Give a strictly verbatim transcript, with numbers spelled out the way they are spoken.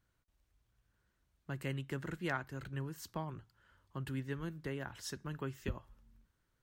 Mae gen i gyfrifiadur newydd sbon, ond dwi ddim yn deall sut mae'n gweithio.